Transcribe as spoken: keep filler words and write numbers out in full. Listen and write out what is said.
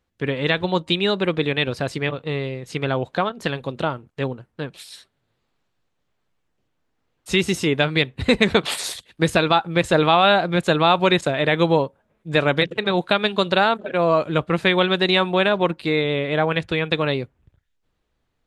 Pero era como tímido pero peleonero. O sea, si me, eh, si me la buscaban, se la encontraban de una. Eh. Sí, sí, sí, también. Me salva, me salvaba, me salvaba por esa. Era como, de repente me buscaban, me encontraban, pero los profes igual me tenían buena porque era buen estudiante con ellos.